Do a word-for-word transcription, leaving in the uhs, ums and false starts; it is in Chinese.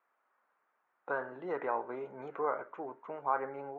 本列表为尼泊尔驻中华人民